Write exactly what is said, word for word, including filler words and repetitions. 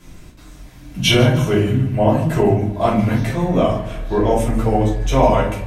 Jacqueline, Michael, and Nicola were often called Jack.